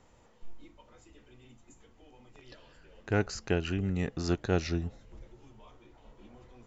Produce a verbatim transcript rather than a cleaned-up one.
как скажи мне закажи